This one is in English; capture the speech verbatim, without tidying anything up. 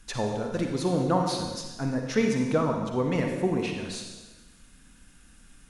told her that it was all nonsense and that trees and gardens were mere foolishness.